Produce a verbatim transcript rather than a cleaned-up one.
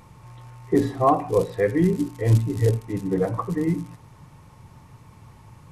His heart was heavy, and he had been melancholy.